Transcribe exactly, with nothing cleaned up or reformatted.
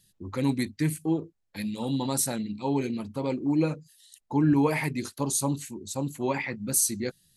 وكانوا بيتفقوا ان هم مثلا من اول المرتبه الاولى كل واحد يختار صنف صنف واحد بس بياكل